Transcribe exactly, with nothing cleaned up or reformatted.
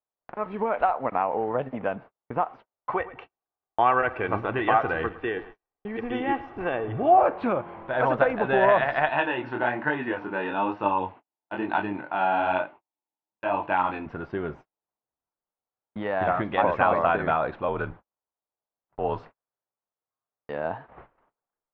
Have you worked that one out already then? Because that's quick. I reckon. I did it yesterday. You did it yesterday? What? But everyone's like, the he headaches were going crazy yesterday, you know, so I didn't, I didn't uh, delve down into the sewers. Yeah. I couldn't get the south side without exploding. Pause. Yeah.